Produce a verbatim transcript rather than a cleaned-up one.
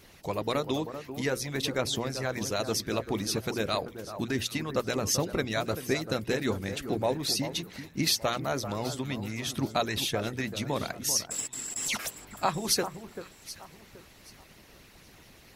colaborador e as investigações realizadas pela Polícia Federal. O destino da delação premiada feita anteriormente por Mauro Cid está nas mãos do ministro Alexandre de Moraes. A Rússia...